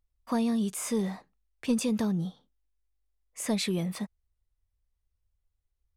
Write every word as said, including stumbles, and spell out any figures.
还阳一次便见到你，算是缘分。